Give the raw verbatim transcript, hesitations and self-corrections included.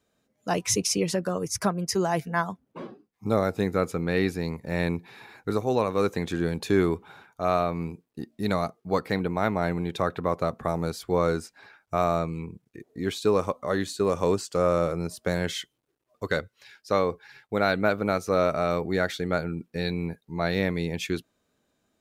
like six years ago. It's coming to life now. No, I think that's amazing. And there's a whole lot of other things you're doing too. Um, you know, what came to my mind when you talked about that promise was, um, you're still a, are you still a host, uh, in the Spanish? Okay. So when I met Vanessa, uh, we actually met in, in Miami, and she was